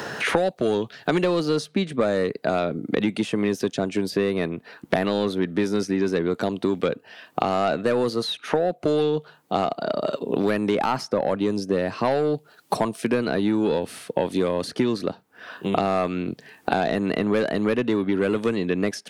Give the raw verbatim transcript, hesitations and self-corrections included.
straw poll. I mean, there was a speech by um, Education Minister Chan Chun Sing and panels with business leaders that we'll come to, but uh, there was a straw poll uh, when they asked the audience there, how confident are you of, of your skills lah? Mm. Um, uh, and and, whe- and whether they will be relevant in the next